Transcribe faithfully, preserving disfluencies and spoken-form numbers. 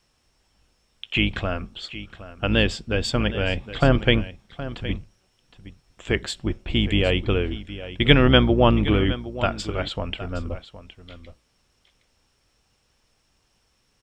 G clamps, G clamps. and there's there's something and there's, there, there's clamping, something there. clamping to, be, to be fixed with P V A glue. P V A glue. You're going to remember one glue, remember one that's glue. the best one to that's remember.